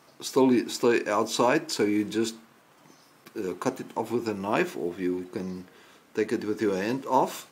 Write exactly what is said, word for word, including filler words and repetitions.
still stay outside, so you just uh, cut it off with a knife, or you can take it with your hand off.